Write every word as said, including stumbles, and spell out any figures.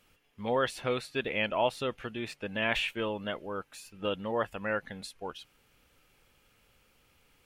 Morris hosted and also produced the Nashville network's The North American Sportsman.